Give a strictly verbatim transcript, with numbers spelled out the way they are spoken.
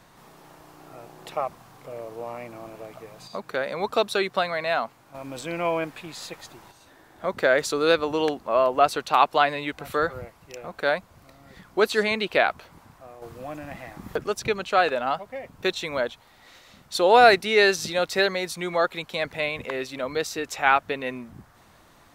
uh, top uh, line on it, I guess. Okay, and what clubs are you playing right now? Uh, Mizuno M P sixties. Okay, so they have a little uh, lesser top line than you prefer? That's correct, yeah. Okay. Uh, What's your handicap? Uh, one and a half. But let's give them a try then, huh? Okay. Pitching wedge. So the whole idea is, you know, TaylorMade's new marketing campaign is, you know, miss hits happen, and